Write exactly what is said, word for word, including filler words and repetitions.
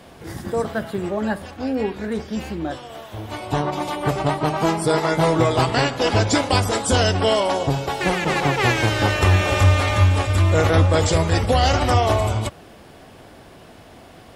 Tortas chingonas, uh, riquísimas. Se me nubló la mente y me eché un vaso en seco. En el pecho mi cuerno.